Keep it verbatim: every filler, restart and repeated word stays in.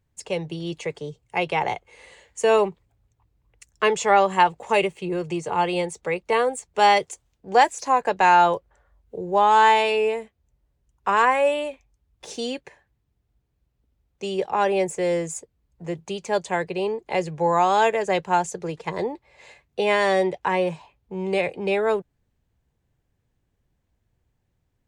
can be tricky. I get it. So I'm sure I'll have quite a few of these audience breakdowns, but let's talk about why I keep the audiences, the detailed targeting, as broad as I possibly can, and I nar- narrow